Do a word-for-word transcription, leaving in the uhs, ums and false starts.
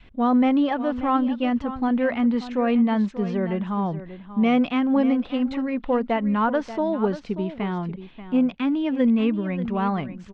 While many of the throng began to plunder and destroy Nun's deserted home, men and women came to report that not a soul was to be found in any of the neighboring dwellings.